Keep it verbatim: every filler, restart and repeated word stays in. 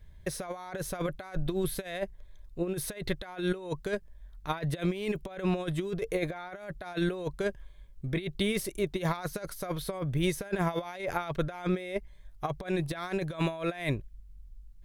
सवार सबटा दू सय उनसठि टा लोक आ जमीन पर मौजूद एगारह टा लोक ब्रिटिश इतिहासक सबसँ भीषण हवाइ आपदामे अपन जान गमओलनि।